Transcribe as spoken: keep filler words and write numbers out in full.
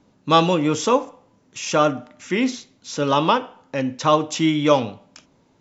Mahmood Yusof Shaffiq Selamat and Chow Chee Yong